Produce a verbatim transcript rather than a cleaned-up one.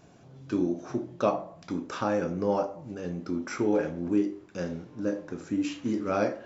to hook up to tie a knot and to throw and wait and let the fish eat right